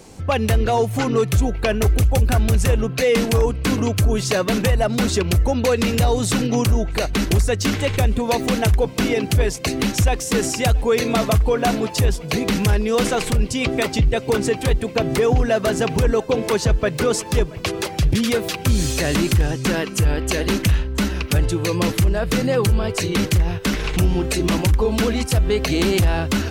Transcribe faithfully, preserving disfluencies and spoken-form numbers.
pandanga ufuno chuka nokukonka munzelu peiwe utulukusha vambela mushe mukomboni nga uzunguluka usachite kantu vafuna copy and paste success yako ima vakola mu chest big money osasuntika chita concentrate ukabeula vazabwelo konkosha pa doorstep B F E talika tata talika bantu vamafuna vene umachita mumutima mwako mulita begea